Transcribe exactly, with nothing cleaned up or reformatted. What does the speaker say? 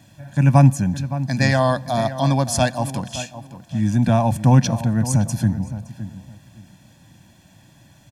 relevant sind. And they are uh, on the website auf Deutsch. Die sind da auf Deutsch auf der Website zu finden.